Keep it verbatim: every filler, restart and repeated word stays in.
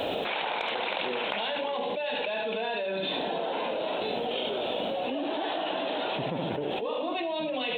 Time well spent, that's what that is. Well, moving along to my